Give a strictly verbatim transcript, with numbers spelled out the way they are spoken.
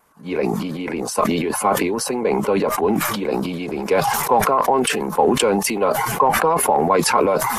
二零二二年十二月發表聲明，對日本二零二二年嘅國家安全保障戰略、國家防衛策略